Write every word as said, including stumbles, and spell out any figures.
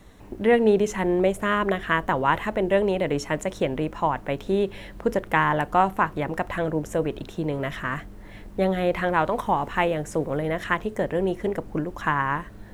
เรื่องนี้ดิฉันไม่ทราบนะคะแต่ว่าถ้าเป็นเรื่องนี้เดี๋ยวดิฉันจะเขียนรีพอร์ตไปที่ผู้จัดการแล้วก็ฝากย้ำกับทางรูมเซอร์วิสอีกทีนึงนะคะยังไงทางเราต้องขออภัยอย่างสูงเลยนะคะที่เกิดเรื่องนี้ขึ้นกับคุณลูกค้า